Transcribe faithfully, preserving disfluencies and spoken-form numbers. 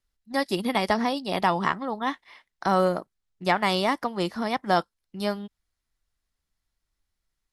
Nói chuyện thế này tao thấy nhẹ đầu hẳn luôn á. Ờ, dạo này á công việc hơi áp lực nhưng